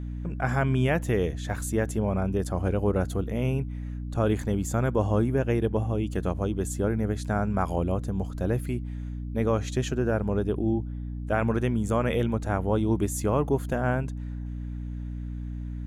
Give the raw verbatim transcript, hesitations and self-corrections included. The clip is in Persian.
اهمیت شخصیتی مانند طاهر قرةالعین، تاریخ نویسان بهایی و غیر بهایی کتاب‌های بسیاری نوشتند، مقالات مختلفی نگاشته شده در مورد او، در مورد میزان علم و تقوای او بسیار گفته‌اند.